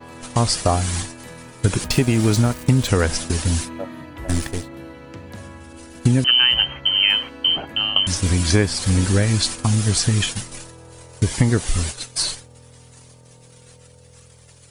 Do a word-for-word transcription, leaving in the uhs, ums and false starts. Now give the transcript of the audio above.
hostile, but that Tivy was not interested in sanitation. He never that exist in the greyest conversation, the finger posts.